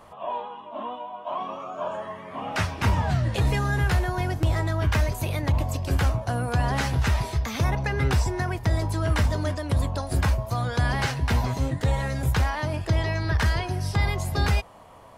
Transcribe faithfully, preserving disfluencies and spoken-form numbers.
If you wanna run away with me, I know a galaxy and I can take you for a ride. I had a premonition that we fell into a rhythm where the music don't stop for life. Glitter in the sky, glitter in my eyes, shining just the way.